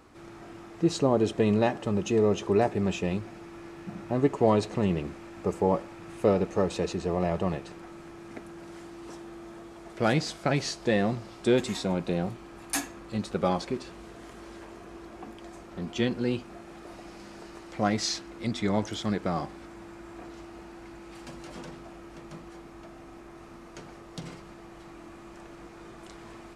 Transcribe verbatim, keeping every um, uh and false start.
This slide has been lapped on the geological lapping machine and requires cleaning before further processes are allowed on it. Place face down, dirty side down, into the basket and gently place into your ultrasonic bath.